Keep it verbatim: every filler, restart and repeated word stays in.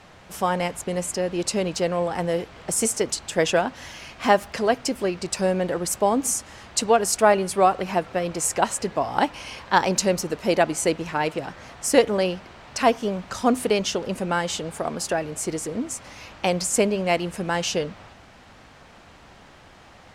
The Finance Minister, the Attorney-General and the Assistant Treasurer have collectively determined a response to what Australians rightly have been disgusted by uh, in terms of the P W C behaviour. Certainly taking confidential information from Australian citizens and sending that information